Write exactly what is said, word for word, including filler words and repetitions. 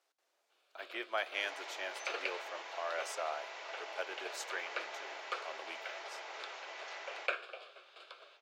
I give my hands a chance to heal from R S I, repetitive strain injury, on the weekends.